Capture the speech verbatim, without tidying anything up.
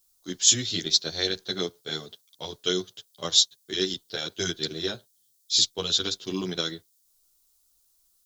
Kui psüühiliste häiretega õppejõud, autojuht, arst või ehitaja tööd ei leia, siis pole sellest hullu midagi.